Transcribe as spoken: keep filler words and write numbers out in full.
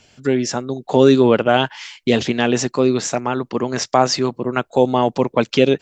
revisando un código, ¿verdad? Y al final ese código está malo por un espacio, por una coma o por cualquier